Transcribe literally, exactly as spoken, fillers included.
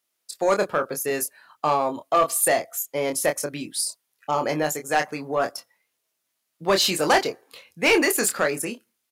for the purposes um, of sex and sex abuse. Um, and that's exactly what, what she's alleging. Then this is crazy.